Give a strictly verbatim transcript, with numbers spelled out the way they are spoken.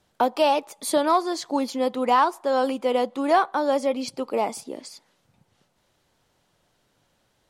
Aquests són els esculls naturals de la literatura en les aristocràcies.